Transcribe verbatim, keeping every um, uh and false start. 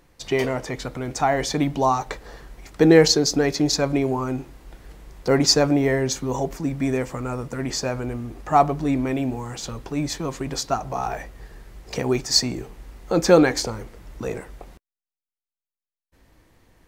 J and R takes up an entire city block. We've been there since nineteen seventy-one, thirty-seven years. We'll hopefully be there for another thirty-seven and probably many more. So please feel free to stop by. Can't wait to see you. Until next time, later.